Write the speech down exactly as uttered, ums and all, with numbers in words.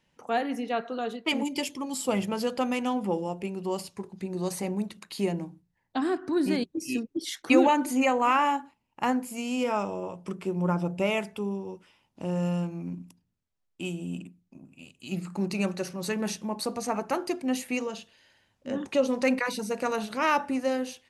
porreiras e já toda a gente Tem conhece. muitas promoções, mas eu também não vou ao Pingo Doce, porque o Pingo Doce é muito pequeno. Ah, pois é E isso, e eu escuro. antes ia lá, antes ia ao porque morava perto, hum, e e e como tinha muitas promoções, mas uma pessoa passava tanto tempo nas filas, eh, porque eles não têm caixas aquelas rápidas.